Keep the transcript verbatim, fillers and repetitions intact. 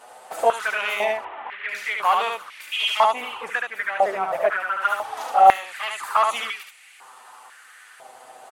post कर रहे हैं कि उनकी हालत काफी इज्जत की निगाह से यहाँ देखा जाता था, खासी